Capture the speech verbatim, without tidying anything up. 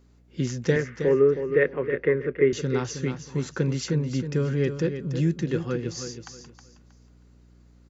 His death follows that of the cancer patient last week, whose condition deteriorated due to the virus.